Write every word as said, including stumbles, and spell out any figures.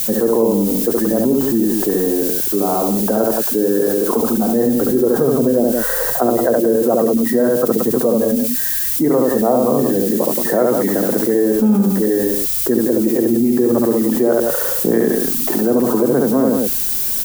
això com el primer anunci que la unitat de desconfinament, per dir-ho d'alguna manera, la província és totalment irracional, no? I va passar, perquè que el límit d'una província tindrà molts problemes, no?